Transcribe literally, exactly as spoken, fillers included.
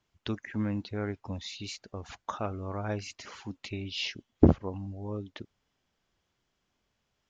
The documentary consists of colorized footage from World